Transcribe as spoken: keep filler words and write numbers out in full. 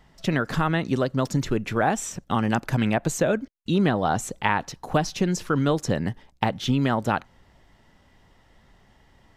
question or comment you'd like Milton to address on an upcoming episode, email us at questionsformilton at gmail dot com.